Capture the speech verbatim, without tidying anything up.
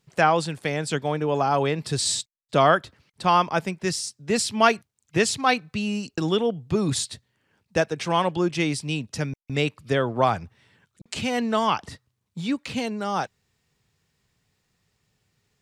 thousand fans they're going to allow in to start. Tom, I think this this might this might be a little boost that the Toronto Blue Jays need to make their run. You cannot, you cannot